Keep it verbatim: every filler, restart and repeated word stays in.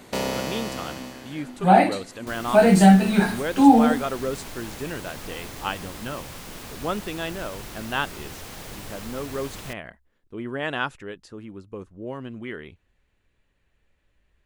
In the meantime, the youth took right? the roast and ran off. For example, you have Where the two... squire got a roast for his dinner that day, I don't know. But one thing I know, and that is, that he had no roast hare, though he ran after it till he was both warm and weary.